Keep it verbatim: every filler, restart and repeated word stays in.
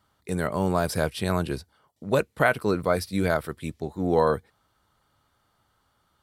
in their own lives have challenges. What practical advice do you have for people who are